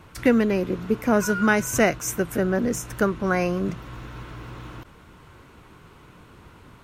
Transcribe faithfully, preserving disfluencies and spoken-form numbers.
Discriminated because of my sex, the feminist complained.